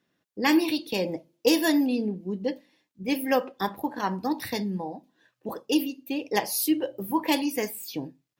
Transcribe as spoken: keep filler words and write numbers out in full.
L'Américaine Evelyn Wood développe un programme d'entraînement pour éviter la subvocalisation.